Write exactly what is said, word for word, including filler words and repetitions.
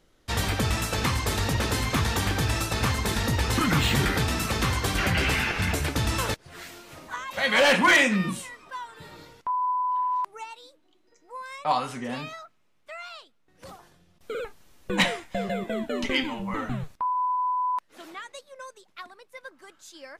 Bangladesh wins! Ready? One, oh, this again. Two, three. Game over. So now that you know the elements of a good cheer,